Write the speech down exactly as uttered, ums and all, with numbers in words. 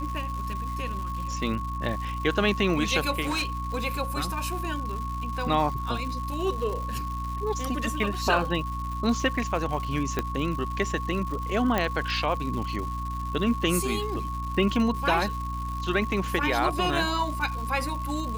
em pé o tempo inteiro no Walking Hill. Sim, é. Eu também tenho um wish. O dia que eu fui, o dia que eu fui ah? estava chovendo. Então, Nossa. além de tudo, eu não sei não podia que eles fazem. Eu não sei porque eles fazem o Rock in Rio em setembro, porque setembro é uma época que chove no Rio. Eu não entendo Sim. isso. Tem que mudar. Faz, Tudo bem que tem um feriado, faz no verão, né? Faz, faz em outubro.